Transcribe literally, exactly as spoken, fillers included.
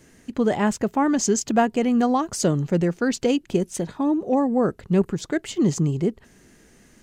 People to ask a pharmacist about getting naloxone for their first aid kits at home or work. No prescription is needed.